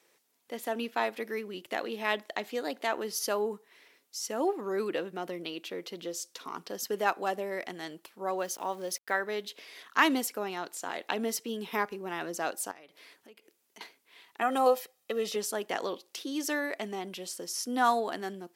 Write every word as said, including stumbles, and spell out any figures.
the seventy-five degree week that we had. I feel like that was so, so rude of Mother Nature to just taunt us with that weather and then throw us all this garbage. I miss going outside. I miss being happy when I was outside. Like, I don't know if it was just like that little teaser and then just the snow and then the